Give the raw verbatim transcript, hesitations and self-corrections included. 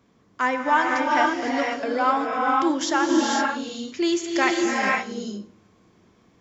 I want to have a look around Dushanbe. Please guide me.